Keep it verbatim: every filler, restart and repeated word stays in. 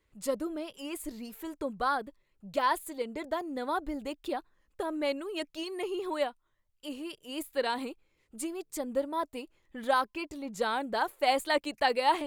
ਜਦੋਂ ਮੈਂ ਇਸ ਰੀਫਿਲ ਤੋਂ ਬਾਅਦ ਗੈਸ ਸਿਲੰਡਰ ਦਾ ਨਵਾਂ ਬਿੱਲ ਦੇਖਿਆ ਤਾਂ ਮੈਨੂੰ ਯਕੀਨ ਨਹੀਂ ਹੋਇਆ! ਇਹ ਇਸ ਤਰ੍ਹਾਂ ਹੈ ਜਿਵੇਂ ਚੰਦਰਮਾ 'ਤੇ ਰਾਕੇਟ ਲਿਜਾਣ ਦਾ ਫੈਸਲਾ ਕੀਤਾ ਗਿਆ ਹੈ!